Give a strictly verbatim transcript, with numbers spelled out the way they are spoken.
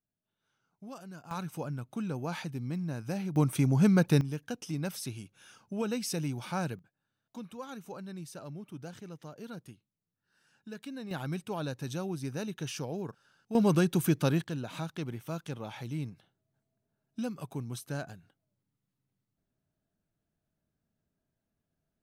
وأنا أعرف أن كل واحد منا ذاهب في مهمة لقتل نفسه وليس ليحارب. كنت أعرف أنني سأموت داخل طائرتي، لكنني عملت على تجاوز ذلك الشعور ومضيت في طريق اللحاق برفاق الراحلين. لم أكن مستاءً.